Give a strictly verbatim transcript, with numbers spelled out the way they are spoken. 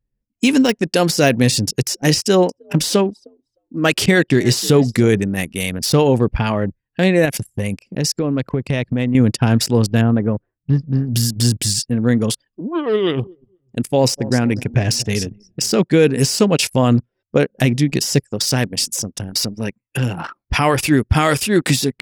even like the dumb side missions, it's, I still, I'm so, my character is so good in that game. It's so overpowered. I don't even have to think. I just go in my quick hack menu and time slows down. I go, bzz, bzz, bzz, bzz, and the ring goes, and falls to the ground incapacitated. It's so good. It's so much fun. But I do get sick of those side missions sometimes. So I'm like, ugh, power through, power through, because